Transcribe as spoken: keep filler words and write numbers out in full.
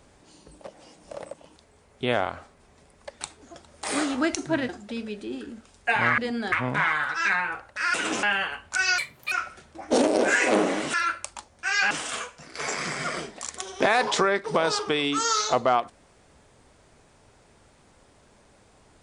Yeah. We, we could put it on D V D. Put it in the... That trick must be about